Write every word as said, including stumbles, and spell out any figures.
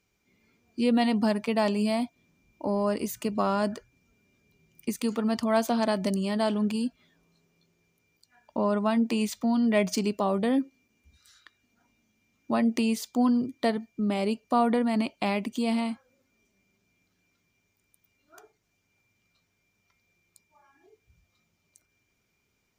ये मैंने भर के डाली है। और इसके बाद इसके ऊपर मैं थोड़ा सा हरा धनिया डालूँगी और one teaspoon red chilli powder, one teaspoon turmeric powder मैंने ऐड किया है।